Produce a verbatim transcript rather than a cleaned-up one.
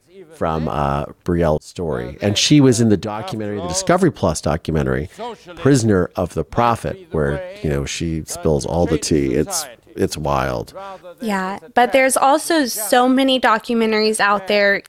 from uh, Brielle's story. And she was in the documentary, the Discovery Plus documentary, Prisoner of the Prophet, where, you know, she spills all the tea. It's it's wild. Yeah, but there's also so many documentaries out there.